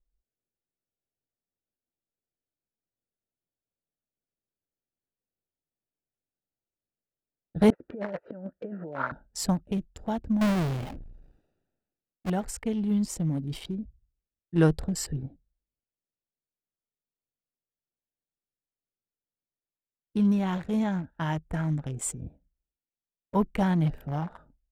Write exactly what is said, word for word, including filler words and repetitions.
Respiration et voix sont étroitement liées. Lorsque l'une se modifie, l'autre suit. Il n'y a rien à atteindre ici, aucun effort,